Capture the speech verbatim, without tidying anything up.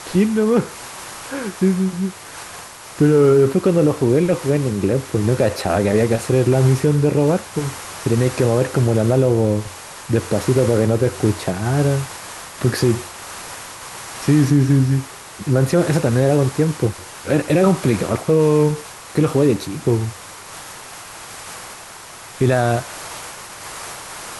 chin nomás. Sí, sí, sí. Pero después cuando lo jugué, lo jugué en inglés, pues no cachaba que había que hacer la misión de robar, pues. Que tenías que mover como el análogo despacito para que no te escuchara. Porque sí, sí, sí, sí, sí. Y más encima, eso también era con tiempo. Era, era complicado el juego que lo jugué de chico. Y la,